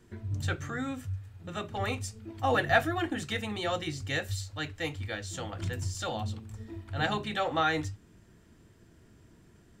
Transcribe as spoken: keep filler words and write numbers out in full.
to prove the point. Oh, and everyone who's giving me all these gifts, like, thank you guys so much. That's so awesome. And I hope you don't mind